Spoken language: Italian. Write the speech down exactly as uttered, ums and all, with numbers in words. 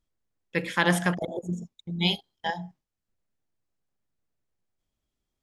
perché fare a scapare così facilmente.